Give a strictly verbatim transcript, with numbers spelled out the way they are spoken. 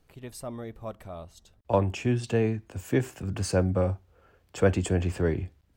Executive Summary Podcast on Tuesday, the fifth of December, twenty twenty-three.